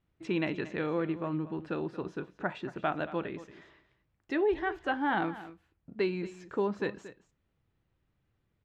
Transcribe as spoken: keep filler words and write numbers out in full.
teenagers who are already vulnerable to all sorts of pressures about their bodies. Do we have to have these corsets